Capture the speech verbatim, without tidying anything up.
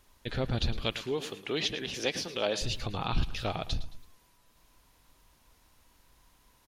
Eine Körpertemperatur von durchschnittlich sechsunddreißig Komma acht Grad.